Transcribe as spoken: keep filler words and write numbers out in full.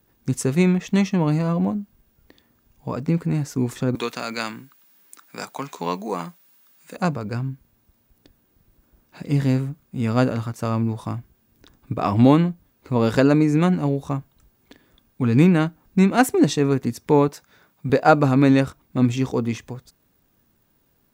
ניצבים שני שומרי הארמון. רועדים קני הסוף של גדות האגם, והכל כה רגוע, ואבא גם. הערב ירד על חצר המלוכה. בארמון כבר החלה מזמן ארוחה. ולנינה נמאס מן לשבת לצפות, באבא המלך ממשיך עוד לשפוט.